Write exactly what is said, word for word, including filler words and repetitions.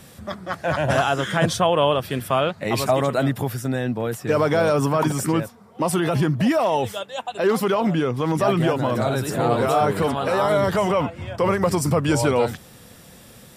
Also kein Shoutout auf jeden Fall. Ey, aber Shoutout an die professionellen Boys hier. Ja, aber geil, also war dieses null... Machst du dir gerade hier ein Bier auf? Ey, Jungs, wollt ihr auch ein Bier? Sollen wir uns ja, alle ein Bier aufmachen? Ja, ja, komm. Ja, ja, komm, komm. Dominik macht uns ein paar Bierchen oh, auf.